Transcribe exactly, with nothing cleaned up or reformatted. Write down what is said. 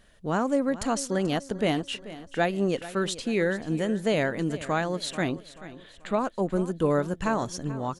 While they were tussling at the bench, dragging it first here and then there in the trial of strength, Trot opened the door of the palace and walked